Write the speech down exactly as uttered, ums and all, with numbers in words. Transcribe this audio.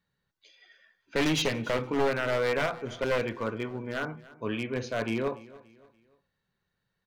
Felixen kalkuluen arabera, Euskal Herriko erdigunean Olibesario